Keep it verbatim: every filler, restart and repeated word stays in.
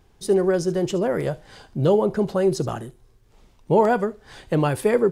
in a residential area, no one complains about it. Moreover, and my favorite